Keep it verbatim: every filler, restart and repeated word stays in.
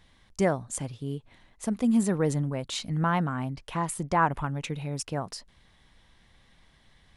"Dill," said he, "something has arisen which, in my mind, casts a doubt upon Richard Hare's guilt."